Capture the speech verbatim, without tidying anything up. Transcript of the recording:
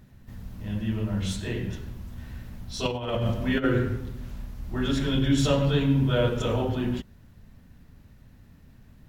and even our state. So uh, we are, we're just going to do something that uh, hopefully